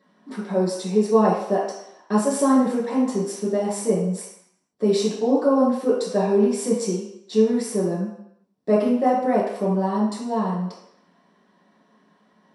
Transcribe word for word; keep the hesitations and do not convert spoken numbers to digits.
proposed to his wife that, as a sign of repentance for their sins, they should all go on foot to the holy city, Jerusalem, begging their bread from land to land.